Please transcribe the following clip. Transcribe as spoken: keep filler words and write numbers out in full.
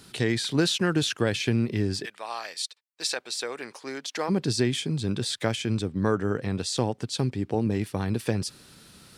Case listener discretion is advised. This episode includes dramatizations and discussions of murder and assault that some people may find offensive.